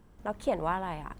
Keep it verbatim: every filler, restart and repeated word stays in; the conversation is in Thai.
แล้วเขียนว่าอะไรอ่ะ